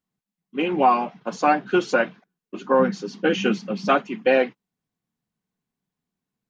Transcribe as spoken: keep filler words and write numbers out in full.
Meanwhile, Hasan Kucek was growing suspicious of Sati Beg.